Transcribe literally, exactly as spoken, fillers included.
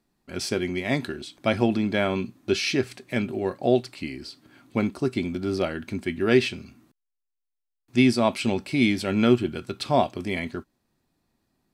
as setting the anchors by holding down the Shift and or Alt keys when clicking the desired configuration. These optional keys are noted at the top of the anchor.